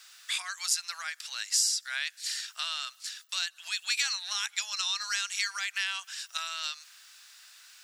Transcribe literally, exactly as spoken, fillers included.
heart was in the right place, right? Um, but we, we got a lot going on around here right now. Um,